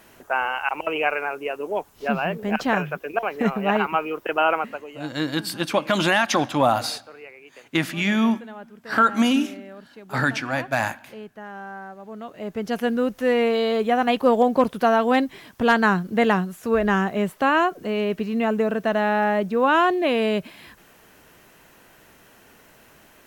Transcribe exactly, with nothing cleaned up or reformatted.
Eta amabigarren aldia dugu, jada, eh? Pentsa. Da, baina, ja, amabi urte badaramatako ja. It's, it's what comes natural to us. If you hurt me, I hurt you right back. Eta, ba, bueno, e, pentsatzen dut, e, jada nahiko egonkortuta dagoen plana dela zuena, ez da? E, Pirineo alde horretara joan, e,